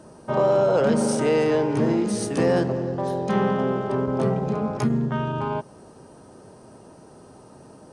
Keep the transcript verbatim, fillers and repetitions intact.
Рассеянный свет.